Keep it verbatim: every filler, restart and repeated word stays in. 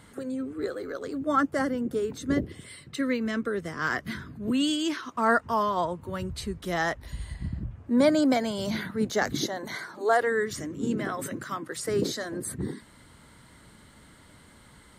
when you really, really want that engagement, to remember that we are all going to get many, many rejection letters and emails and conversations.